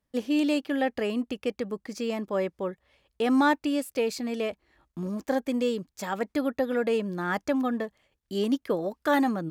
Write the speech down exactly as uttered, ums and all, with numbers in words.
ഡൽഹിയിലേക്കുള്ള train ticket book ചെയ്യാൻ പോയപ്പോൾ MRTS. സ്റ്റേഷനിലെ മൂത്രത്തിൻറെയും ചവറ്റുകുട്ടകളുടെയും നാറ്റം കൊണ്ട് എനിക്ക് ഓക്കാനം വന്നു.